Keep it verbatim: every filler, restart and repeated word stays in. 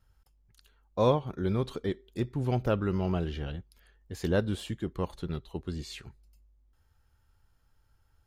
Or, le nôtre est épouvantablement mal géré, et c'est là-dessus que porte notre opposition.